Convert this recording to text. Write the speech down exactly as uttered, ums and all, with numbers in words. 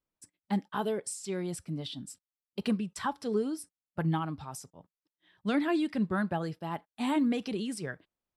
and other serious conditions. It can be tough to lose, but not impossible. Learn how you can burn belly fat and make it easier.